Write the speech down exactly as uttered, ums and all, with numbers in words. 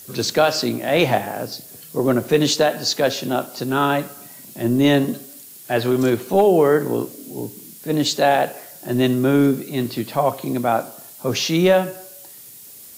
discussing Ahaz. We're going to finish that discussion up tonight, and then as we move forward, we'll, we'll finish that and then move into talking about Hoshea